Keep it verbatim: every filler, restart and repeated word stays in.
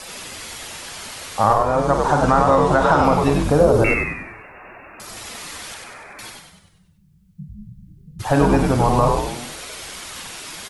اه طب حد معاك بقى في رحلة المالديف كده ولا إيه؟ حلو جدا والله.